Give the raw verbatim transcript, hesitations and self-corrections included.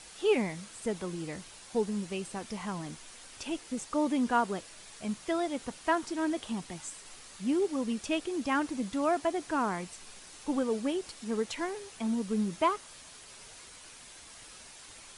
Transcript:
"Here," said the leader, holding the vase out to Helen. "Take this golden goblet and fill it at the fountain on the campus. You will be taken down to the door by the guards, who will await your return and will bring you back